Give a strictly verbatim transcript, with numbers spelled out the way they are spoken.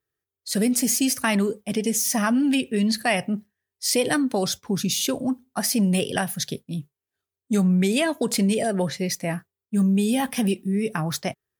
Så vend til sidst regn ud, at det er det samme, vi ønsker af den, selvom vores position og signaler er forskellige. Jo mere rutineret vores hest er, jo mere kan vi øge afstand.